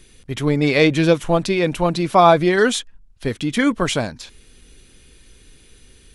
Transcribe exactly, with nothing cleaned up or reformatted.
Between the ages of twenty and twenty-five years, fifty-two percent.